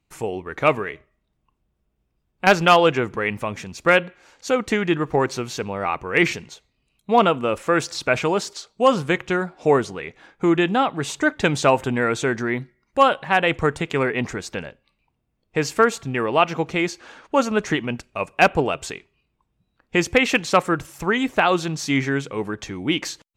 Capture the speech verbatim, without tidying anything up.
full recovery. As knowledge of brain function spread, so too did reports of similar operations. One of the first specialists was Victor Horsley, who did not restrict himself to neurosurgery, but had a particular interest in it. His first neurological case was in the treatment of epilepsy. His patient suffered three thousand seizures over two weeks,